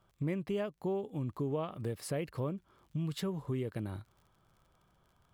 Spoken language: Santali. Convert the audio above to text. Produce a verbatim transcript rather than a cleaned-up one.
ᱢᱮᱱᱛᱮᱭᱟᱜ ᱠᱚ ᱩᱱᱠᱩᱣᱟᱜ ᱳᱭᱮᱵᱽᱥᱟᱭᱤᱴ ᱠᱷᱚᱱ ᱢᱩᱪᱷᱟᱹᱣ ᱦᱩᱭ ᱟᱠᱟᱱᱟ ᱾